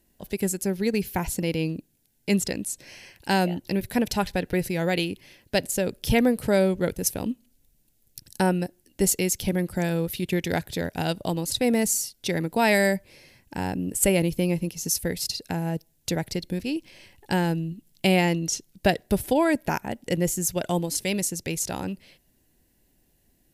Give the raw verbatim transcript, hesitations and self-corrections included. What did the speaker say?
because it's a really fascinating instance. Um, yeah. And we've kind of talked about it briefly already. But so Cameron Crowe wrote this film. Um, this is Cameron Crowe, future director of Almost Famous, Jerry Maguire, um, Say Anything, I think is his first uh, directed movie. Um, and but before that, and this is what Almost Famous is based on,